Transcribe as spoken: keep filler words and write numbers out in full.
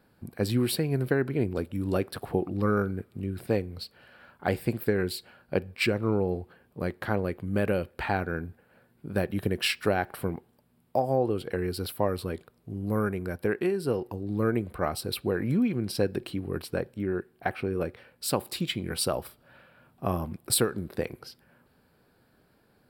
As you were saying in the very beginning, like you like to, quote, learn new things. I think there's a general, like kind of like meta pattern that you can extract from all those areas as far as like learning, that there is a, a learning process where you even said the keywords that you're actually like self-teaching yourself um, certain things.